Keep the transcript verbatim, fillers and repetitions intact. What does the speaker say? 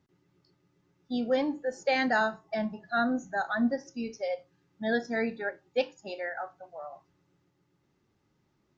He wins the standoff and becomes the undisputed military dictator of the world.